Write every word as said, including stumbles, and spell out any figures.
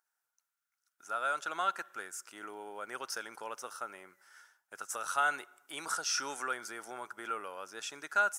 זה הרעיון של המרקט פלייס, כאילו אני רוצה למכור לצרכנים, את הצרכן, אם חשוב לו אם זה יבוא מקביל או לא, אז יש אינדיקציה.